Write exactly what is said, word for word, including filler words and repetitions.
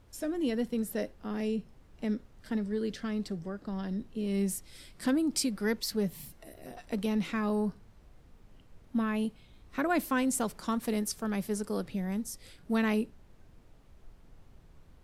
Some of the other things that I am kind of really trying to work on is coming to grips with, uh, again, how my, how do I find self-confidence for my physical appearance when I